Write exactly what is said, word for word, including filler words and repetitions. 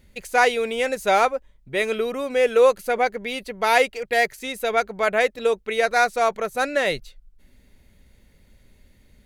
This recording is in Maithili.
रिक्शा यूनियन सब बेंगलुरु मे लोक सभक बीच बाइक टैक्सी सभक बढ़ैत लोकप्रियता सँ अप्रसन्न अछि।